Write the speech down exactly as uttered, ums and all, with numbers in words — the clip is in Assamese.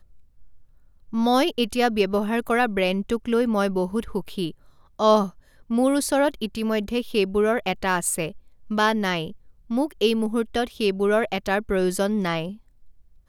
মই এতিয়া ব্যৱহাৰ কৰা ব্ৰেণ্ডটোক লৈ মই বহুত সুখী, অহ মোৰ ওচৰত ইতিমধ্যে সেইবোৰৰ এটা আছে বা নাই মোক এই মুহূৰ্তত সেইবোৰৰ এটাৰ প্ৰয়োজন নাই